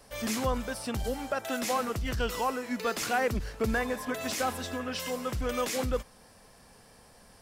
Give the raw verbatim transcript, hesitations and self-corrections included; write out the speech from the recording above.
die nur ein bisschen rumbetteln wollen und ihre Rolle übertreiben. Bemängelt's wirklich, dass ich nur eine Stunde für eine Runde